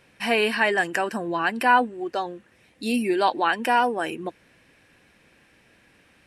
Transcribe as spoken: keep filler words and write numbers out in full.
戲係能夠同玩家互動，以娛樂玩家為目